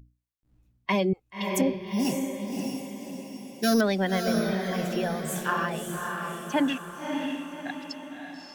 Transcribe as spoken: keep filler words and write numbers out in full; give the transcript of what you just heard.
And it's okay. Normally when I'm in my feels, I tend to perfect.